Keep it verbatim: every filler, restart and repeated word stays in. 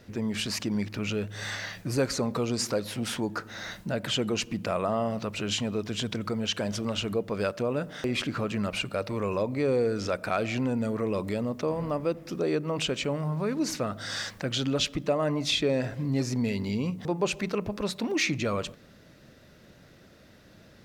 Tymi wszystkimi, którzy zechcą korzystać z usług naszego szpitala, to przecież nie dotyczy tylko mieszkańców naszego powiatu, ale jeśli chodzi na przykład o urologię, zakaźny, neurologię, no to nawet tutaj jedną trzecią województwa. Także dla szpitala nic się nie zmieni, bo, bo szpital po prostu musi działać.